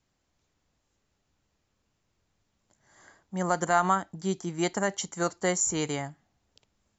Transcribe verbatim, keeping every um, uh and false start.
мелодрама дети ветра четвертая серия